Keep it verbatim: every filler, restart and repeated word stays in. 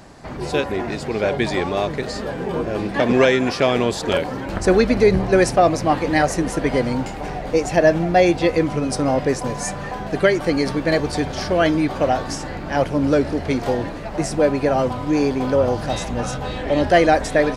Certainly it's one of our busier markets, um, come rain, shine or snow. So we've been doing Lewes Farmers Market now since the beginning. It's had a major influence on our business. The great thing is we've been able to try new products out on local people. This is where we get our really loyal customers. On a day like today with